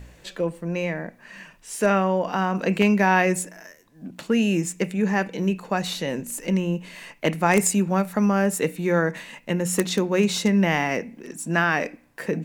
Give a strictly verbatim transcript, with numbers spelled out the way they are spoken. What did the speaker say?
Go from there. So um, again, guys, please, if you have any questions, any advice you want from us, if you're in a situation that is not